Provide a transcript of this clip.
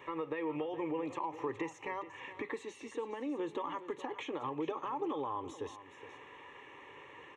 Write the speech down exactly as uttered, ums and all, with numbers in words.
and that they were more than willing to offer a discount, because you see, so many of us don't have protection at home. We don't have an alarm system.